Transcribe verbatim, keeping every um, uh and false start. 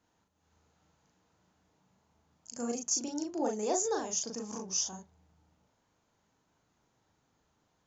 говорит тебе не больно я знаю что ты вруша